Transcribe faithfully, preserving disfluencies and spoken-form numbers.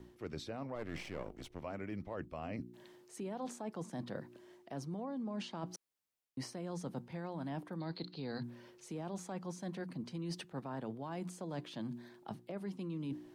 For the Sound Riders Show is provided in part by Seattle Cycle Center. As more and more shops do sales of apparel and aftermarket gear, Seattle Cycle Center continues to provide a wide selection of everything you need